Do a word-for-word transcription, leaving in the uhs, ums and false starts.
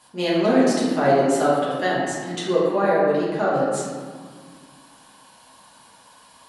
Man learns to fight in self-defense and to acquire what he covets.